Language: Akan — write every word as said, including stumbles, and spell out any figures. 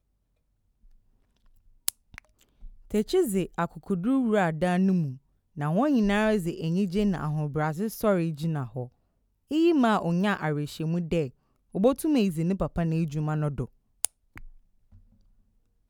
Takyi Akukudu wura dan no mu na wɔn nyinaa dze anigye na ahobrɛase sɔre gyina hɔ. Iyi maa onyaa awerɛhyɛmu dɛ obotum edzi ne papa n'edwuma no do.